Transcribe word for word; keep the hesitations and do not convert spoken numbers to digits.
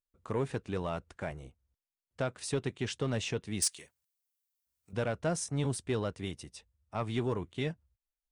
Кровь отлила от тканей. Так все-таки что насчет виски? Доротас не успел ответить, а в его руке